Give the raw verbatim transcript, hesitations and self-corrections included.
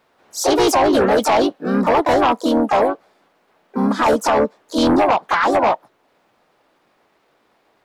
死飛咗條女仔，唔好俾我見到，唔係就見一鑊打一鑊。